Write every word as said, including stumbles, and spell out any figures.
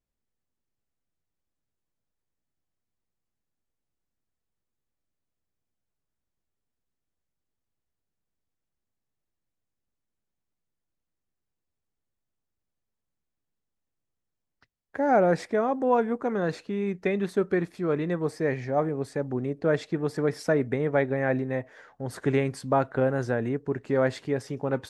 Cara, acho que é uma boa, viu, Camila? Acho que tendo o seu perfil ali, né? Você é jovem, você é bonito, eu acho que você vai se sair bem, vai ganhar ali, né, uns clientes bacanas ali, porque eu acho que assim, quando a pessoa